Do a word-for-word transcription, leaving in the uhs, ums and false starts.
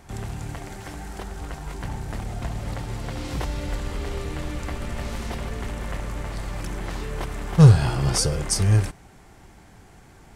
Was soll's, ne?